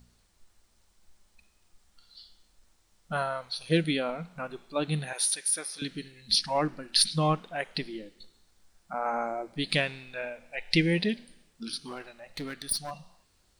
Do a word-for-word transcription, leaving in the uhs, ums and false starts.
Um, so here we are. Now the plugin has successfully been installed, but it's not active yet. Uh, we can uh, activate it. Let's go ahead and activate this one.